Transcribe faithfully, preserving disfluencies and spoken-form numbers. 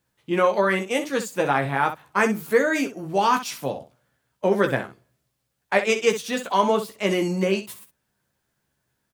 you know, or in interests that I have, I'm very watchful over them. I, it, it's just almost an innate